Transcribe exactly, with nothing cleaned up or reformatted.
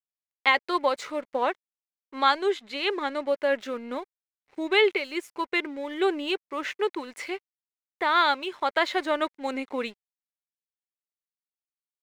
এত বছর পর মানুষ যে মানবতার জন্য হুবেল টেলিস্কোপের মূল্য নিয়ে প্রশ্ন তুলছে তা আমি হতাশাজনক মনে করি।